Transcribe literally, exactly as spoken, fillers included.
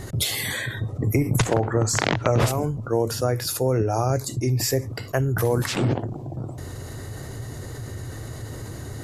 It progresses around roadsides for large insects and rolls in.